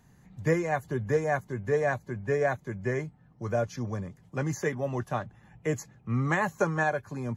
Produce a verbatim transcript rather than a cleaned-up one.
day after day after day after day after day without you winning. Let me say it one more time. It's mathematically impossible.